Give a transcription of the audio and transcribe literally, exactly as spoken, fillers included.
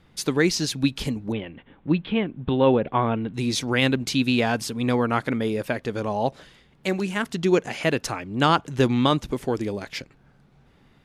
It's the races we can win. We can't blow it on these random T V ads that we know are not going to be effective at all. And we have to do it ahead of time, not the month before the election.